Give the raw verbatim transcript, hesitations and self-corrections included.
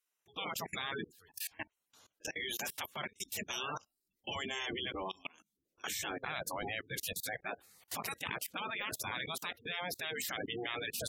Ama çok daha büyük. O yüzden Tapar iki daha oynayabilir oldu. Aşağıda evet oynayabilir kesinlikle. Fakat ya açıklamada gerçekten Argos takip edemez tabii şöyle bilmeyenler için